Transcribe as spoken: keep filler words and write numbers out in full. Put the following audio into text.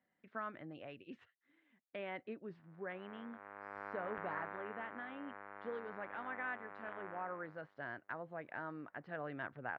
from in the eighties. And it was raining so badly that night. Julie was like, oh my God, you're totally water resistant. I was like, um, I totally meant for that